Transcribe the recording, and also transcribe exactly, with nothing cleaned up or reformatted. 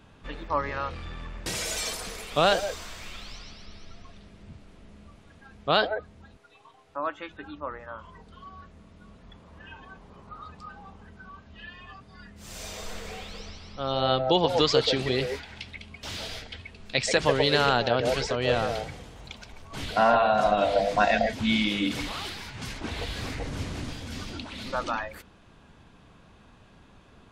Thank you, Korea. What? What? I want to change to E for Reyna. Uh, both of those are Chinghui. Except for Reyna, that one different story. Uh, uh my M V P. Bye bye.